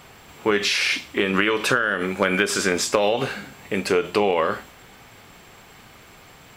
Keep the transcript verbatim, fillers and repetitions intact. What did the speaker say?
which in real term, when this is installed into a door,